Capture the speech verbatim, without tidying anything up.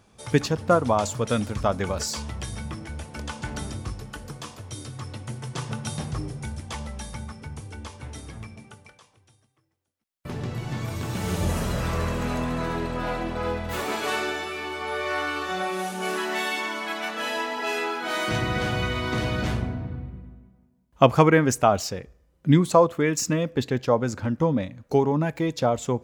पिछहत्तरवां स्वतंत्रता दिवस। अब खबरें विस्तार से। न्यू साउथ वेल्स ने पिछले चौबीस घंटों में कोरोना के चार सौ